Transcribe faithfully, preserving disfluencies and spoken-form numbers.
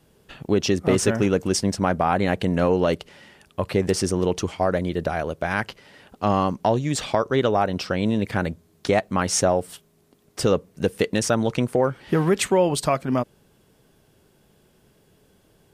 which is basically okay. like listening to my body, and I can know like, okay, this is a little too hard. I need to dial it back. Um, I'll use heart rate a lot in training to kind of get myself to the, the fitness I'm looking for. Yeah, Rich Roll was talking about